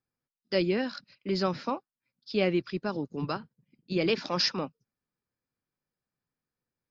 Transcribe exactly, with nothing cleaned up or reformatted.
D'ailleurs, les enfants, qui avaient pris part au combat, y allaient franchement.